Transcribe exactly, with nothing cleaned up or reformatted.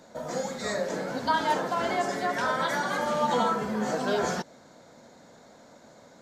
Buradan yarım daire yapacağız.